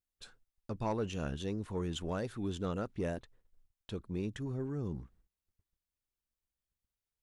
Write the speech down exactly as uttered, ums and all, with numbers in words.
apologizing for his wife, who was not up yet, took me to her room.